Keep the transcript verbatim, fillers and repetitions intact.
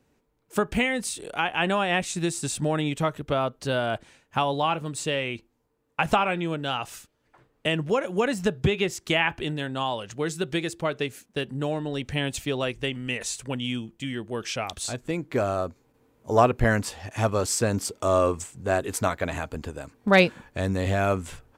For parents, I, I know I asked you this this morning. You talked about uh, how a lot of them say, I thought I knew enough. And what what is the biggest gap in their knowledge? Where's the biggest part they f- that normally parents feel like they missed when you do your workshops? I think uh, a lot of parents have a sense of that it's not going to happen to them. Right. And they have